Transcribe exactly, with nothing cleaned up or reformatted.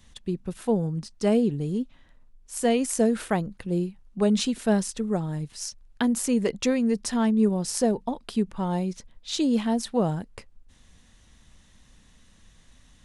to be performed daily, say so frankly when she first arrives, and see that during the time you are so occupied, she has work.